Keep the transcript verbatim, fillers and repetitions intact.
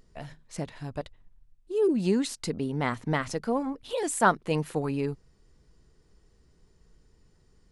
said Herbert. "You used to be mathematical. Here's something for you."